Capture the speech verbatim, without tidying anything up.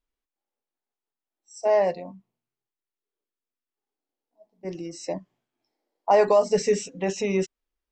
Sério? Que delícia. Ah, eu gosto desses, desses.